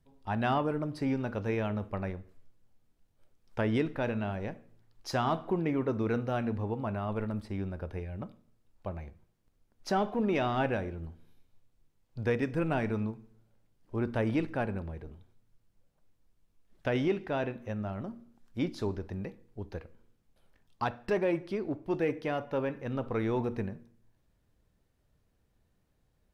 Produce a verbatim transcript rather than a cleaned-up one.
അനാവരണം ചെയ്യുന്ന കഥയാണ് പണയം. തയ്യൽക്കാരനായ ചാക്കുണ്ണിയുടെ ദുരന്താനുഭവം അനാവരണം ചെയ്യുന്ന കഥയാണ് പണയം. ചാക്കുണ്ണി ആരായിരുന്നു? ദരിദ്രനായിരുന്നു, ഒരു തയ്യൽക്കാരനുമായിരുന്നു. തയ്യൽക്കാരൻ എന്നാണ് ഈ ചോദ്യത്തിൻ്റെ ഉത്തരം. അറ്റകൈക്ക് ഉപ്പു തേക്കാത്തവൻ എന്ന പ്രയോഗത്തിന്